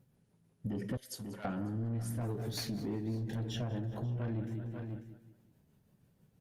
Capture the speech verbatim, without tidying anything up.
Del terzo brano non è stato possibile rintracciare ancora le